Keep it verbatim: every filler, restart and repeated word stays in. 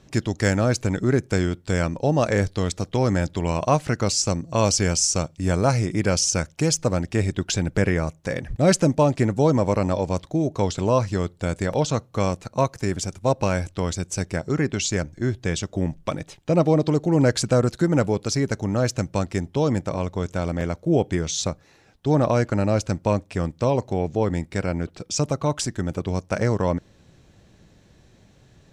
tukee naisten yrittäjyyttä ja omaehtoista toimeentuloa Afrikassa, Aasiassa ja Lähi-idässä kestävän kehityksen periaattein. Naisten pankin voimavarana ovat kuukausilahjoittajat ja osakkaat, aktiiviset vapaaehtoiset sekä yritys- ja yhteisökumppanit. Tänä vuonna tuli kuluneeksi täydet kymmenen vuotta siitä, kun Naisten pankin toiminta alkoi täällä meillä Kuopiossa. Tuona aikana Naisten pankki on talkoovoimin kerännyt sata kaksikymmentätuhatta euroa